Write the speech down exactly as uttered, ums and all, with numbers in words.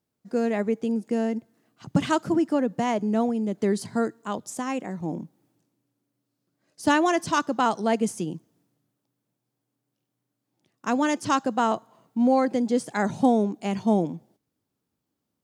good, everything's good. But how can we go to bed knowing that there's hurt outside our home? So I want to talk about legacy. I want to talk about more than just our home at home.